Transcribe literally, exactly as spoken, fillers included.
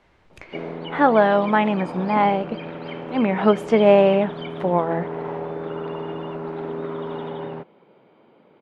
Hello, my name is Meg. I'm your host today for